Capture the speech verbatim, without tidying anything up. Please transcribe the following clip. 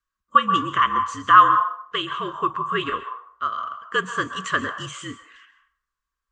会敏感的知道背后会不会有呃更深一层的意思。